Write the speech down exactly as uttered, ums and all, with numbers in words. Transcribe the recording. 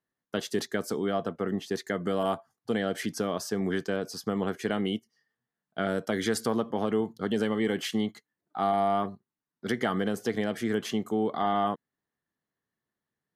ta čtyřka, co udělala, ta první čtyřka byla to nejlepší, co asi můžete, co jsme mohli včera mít. E, takže z tohohle pohledu hodně zajímavý ročník a říkám, jeden z těch nejlepších ročníků a